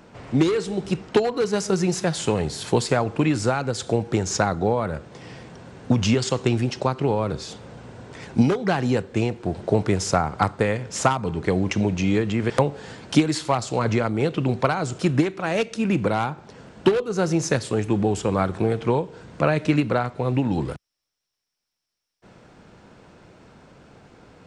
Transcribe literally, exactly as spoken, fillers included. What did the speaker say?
Mesmo que todas essas inserções fossem autorizadas compensar agora, o dia só tem vinte e quatro horas. Não daria tempo compensar até sábado, que é o último dia de verão, que eles façam um adiamento de um prazo que dê para equilibrar todas as inserções do Bolsonaro que não entrou, para equilibrar com a do Lula.